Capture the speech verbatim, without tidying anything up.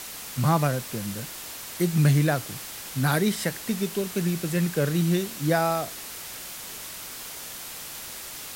महाभारत के अंदर एक महिला को नारी शक्ति के तौर पे रिप्रेजेंट कर रही है या